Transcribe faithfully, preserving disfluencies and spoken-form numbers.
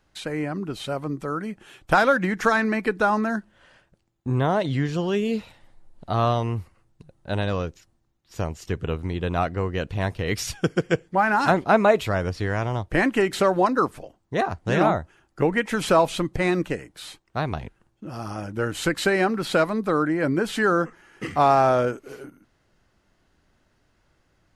a.m. to seven thirty. Tyler, do you try and make it down there? Not usually. Um, and I know it sounds stupid of me to not go get pancakes. Why not? I, I might try this year. I don't know. Pancakes are wonderful. Yeah, they you are. Know, go get yourself some pancakes. I might. Uh, they're six a.m. to seven thirty. And this year, uh,